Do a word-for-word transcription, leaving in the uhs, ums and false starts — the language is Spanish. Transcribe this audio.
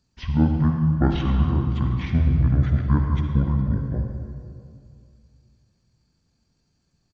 Ciudad de Basilea realizó numerosos viajes por Europa.